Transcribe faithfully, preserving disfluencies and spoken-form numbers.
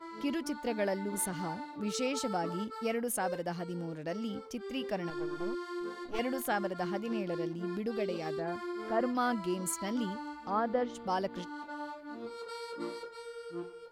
ಕಿರುಚಿತ್ರಗಳಲ್ಲೂ ಸಹ, ವಿಶೇಷವಾಗಿ ಎರಡು ಸಾವಿರದ ಹದಿಮೂರರಲ್ಲಿ ಚಿತ್ರೀಕರಣಗೊಂಡು, ಎರಡು ಸಾವಿರದ ಹದಿನೇಳರಲ್ಲಿ ಬಿಡುಗಡೆಯಾದ ಕರ್ಮ ಗೇಮ್ಸ್‌ನಲ್ಲಿ ಆದರ್ಶ್ ಬಾಲಕೃಷ್ಣ